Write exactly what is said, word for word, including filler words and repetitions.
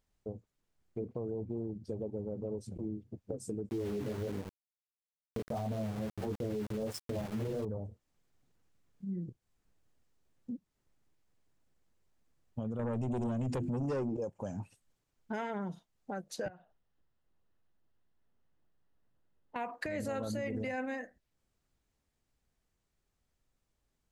तो देखोगे कि जगह जगह पर उसकी फैसिलिटी अवेलेबल है, दुकान है, होटल, रेस्टोरेंट। हैदराबादी बिरयानी तक मिल जाएगी आपको यहाँ। हाँ, अच्छा। आपके हिसाब हैदराबादी से बिरयानी इंडिया में